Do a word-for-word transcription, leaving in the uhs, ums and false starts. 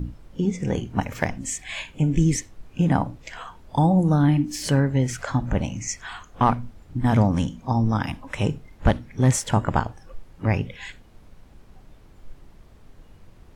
easily, my friends. And these, you know, online service companies are not only online, okay, but let's talk about them, right?